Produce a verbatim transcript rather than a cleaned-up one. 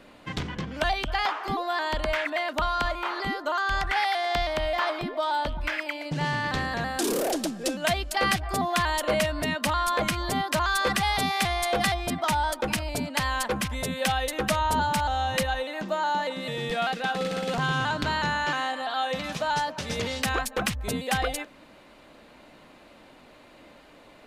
लइका कुमारे में भइल घरे आइबा कि ना लइका कुमारे में भइल घरे आइबा कि ना कि आइबा आइबा अरौ हमार आइबा कि ना कि आइबा